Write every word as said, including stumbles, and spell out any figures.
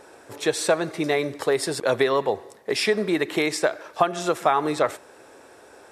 with just seventy-nine places available. It shouldn't be the case that hundreds of families are